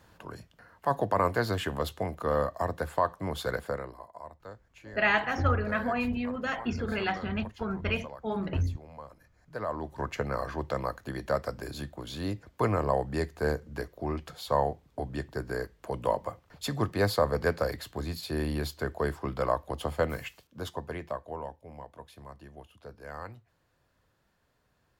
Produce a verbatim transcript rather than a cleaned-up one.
Fac o paranteză și vă spun că artefact nu se referă la artă, ci trata sobre una joven viuda y sus relaciones con tres hombres. De la lucruri ce ne ajută în activitatea de zi cu zi, până la obiecte de cult sau obiecte de podoabă. Sigur, piesa vedetă a expoziției este Coiful de la Coțofenești, descoperit acolo acum aproximativ o sută de ani,